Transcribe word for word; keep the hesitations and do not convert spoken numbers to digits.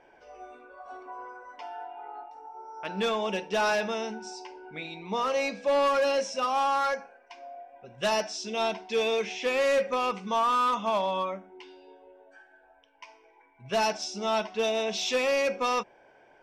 I know that diamonds mean money for this art, but that's not the shape of my heart. That's not the shape of